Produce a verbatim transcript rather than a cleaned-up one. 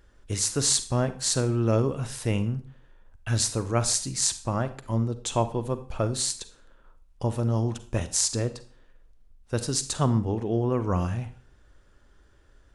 Is the spike so low a thing as the rusty spike on the top of a post of an old bedstead that has tumbled all awry?